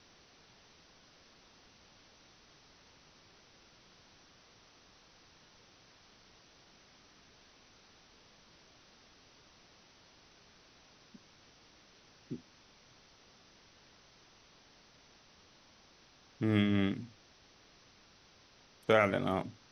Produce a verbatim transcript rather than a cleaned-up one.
امم فعلا اه.